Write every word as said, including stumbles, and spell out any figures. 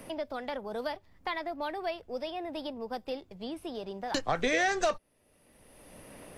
இந்த தொண்டர் ஒருவர் தனது மனுவை உதயநிதியின் முகத்தில் வீசி எறிந்தார்.